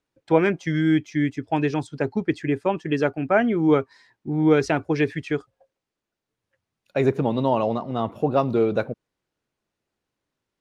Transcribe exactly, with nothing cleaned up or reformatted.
Toi-même, tu tu tu prends des gens sous ta coupe et tu les formes, tu les accompagnes ou, heu, ou, heu, c'est un projet futur? Exactement. Non, non, alors on a on a un programme de d'accom